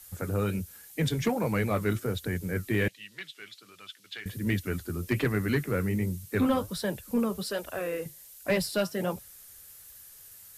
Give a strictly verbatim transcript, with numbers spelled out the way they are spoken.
fald havde en intention om at indrette velfærdsstaten, at det er de mindst velstillede, der skal betale til de mest velstillede. Det kan vel ikke være meningen? hundrede procent, hundrede procent. Og, og jeg synes også, det er enormt